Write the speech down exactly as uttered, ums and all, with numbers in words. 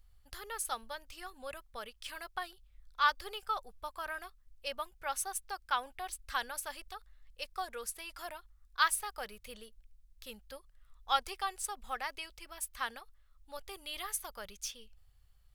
ଧନ ସମ୍ବନ୍ଧୀୟ ମୋର ପରୀକ୍ଷଣ ପାଇଁ ଆଧୁନିକ ଉପକରଣ ଏବଂ ପ୍ରଶସ୍ତ କାଉଣ୍ଟର୍ ସ୍ଥାନ ସହିତ ଏକ ରୋଷେଇ ଘର ଆଶା କରିଥିଲି, କିନ୍ତୁ ଅଧିକାଂଶ ଭଡ଼ା ଦେଉଥିବା ସ୍ଥାନ ମୋତେ ନିରାଶ କରିଛି।